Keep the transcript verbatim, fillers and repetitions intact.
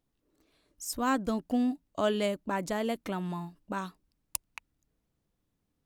Swa donkun ɔlɛ kpaja lɛ klamɔ kpa.